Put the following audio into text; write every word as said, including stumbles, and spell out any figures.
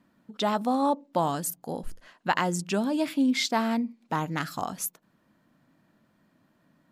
جواب باز گفت و از جای خیشتن برنخاست.